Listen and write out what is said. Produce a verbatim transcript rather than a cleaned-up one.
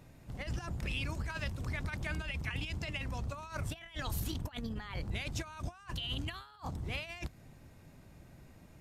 Es la piruja de tu jefa que anda de caliente en el motor. Cierra el hocico, animal. ¿Le echo agua? ¡Que no! ¡Le